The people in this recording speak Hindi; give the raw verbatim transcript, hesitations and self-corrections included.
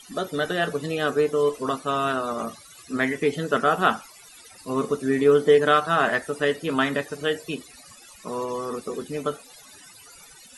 बस मैं तो यार कुछ नहीं, यहाँ पे तो थोड़ा सा मेडिटेशन कर रहा था और कुछ वीडियोस देख रहा था एक्सरसाइज की, माइंड एक्सरसाइज की, और तो कुछ नहीं, बस